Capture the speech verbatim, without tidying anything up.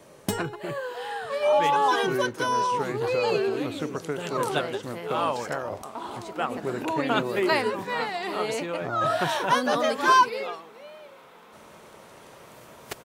A superficial attachment called Carol with a cannula. Oh,